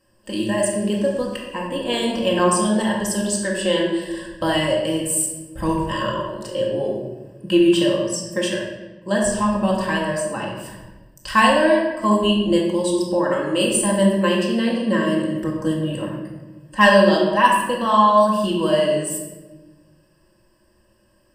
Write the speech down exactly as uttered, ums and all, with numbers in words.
that you guys can get the book at the end and also in the episode description, but it's profound. It will give you chills for sure. Let's talk about Tyler's life. Tyler Kobe Nichols was born on May seventh, nineteen ninety-nine in Brooklyn, New York. Tyler loved basketball. He was